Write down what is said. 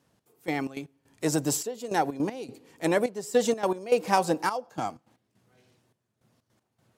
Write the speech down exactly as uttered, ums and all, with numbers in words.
family, is a decision that we make. And every decision that we make has an outcome.